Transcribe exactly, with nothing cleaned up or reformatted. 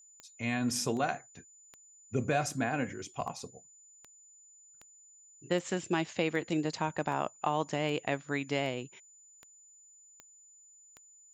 and select the best managers possible. This is my favorite thing to talk about all day, every day.